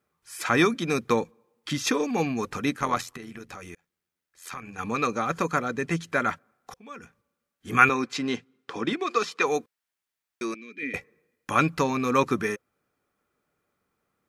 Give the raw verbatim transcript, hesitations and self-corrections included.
さよ絹と起請文を取り交わしているという。そんなものが後から出てきたら困る。今のうちに取り戻しておくというので、番頭の六兵衛